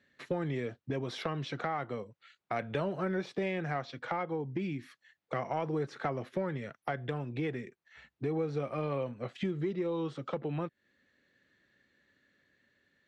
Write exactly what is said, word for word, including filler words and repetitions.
California that was from Chicago. I don't understand how Chicago beef got all the way to California. I don't get it. There was a um, a few videos a couple months